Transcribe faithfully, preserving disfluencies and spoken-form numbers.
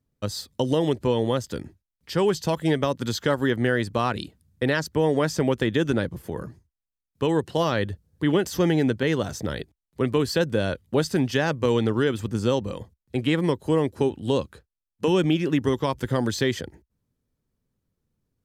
Us, alone with Bo and Weston. Cho was talking about the discovery of Mary's body and asked Bo and Weston what they did the night before. Bo replied, "We went swimming in the bay last night." When Bo said that, Weston jabbed Bo in the ribs with his elbow and gave him a quote-unquote look. Bo immediately broke off the conversation.